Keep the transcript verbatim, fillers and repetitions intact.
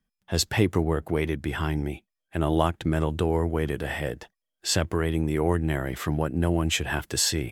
as paperwork waited behind me and a locked metal door waited ahead, separating the ordinary from what no one should have to see.